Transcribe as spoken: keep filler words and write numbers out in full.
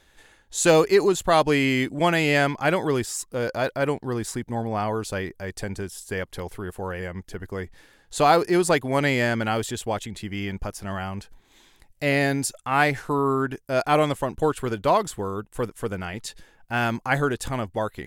So it was probably one a.m. I don't really uh, I, I don't really sleep normal hours. I, I tend to stay up till three or four a.m. typically. So I, it was like one a.m. and I was just watching T V and putzing around. And I heard uh, out on the front porch where the dogs were for the, for the night, um, I heard a ton of barking.